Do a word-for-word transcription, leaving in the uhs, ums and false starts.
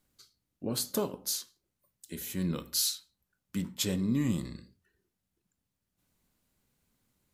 was taught. A few notes. Be genuine.